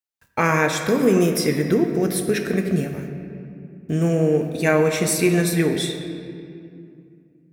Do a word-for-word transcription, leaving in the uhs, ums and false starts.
А что вы имеете в виду под вспышками гнева? Ну, я очень сильно злюсь.